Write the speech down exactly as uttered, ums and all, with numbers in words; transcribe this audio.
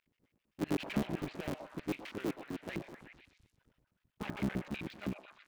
Within himself could be true of his faith. I correct himself.